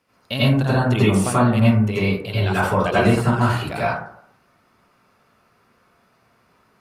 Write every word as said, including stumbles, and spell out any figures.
entran triunfalmente en la fortaleza mágica.